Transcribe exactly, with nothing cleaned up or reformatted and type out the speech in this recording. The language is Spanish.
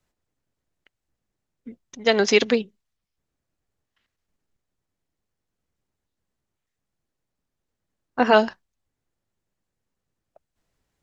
Ya no sirve. Ajá.